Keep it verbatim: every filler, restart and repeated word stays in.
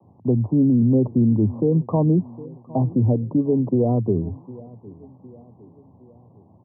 The genie made him the same promise as he had given to others.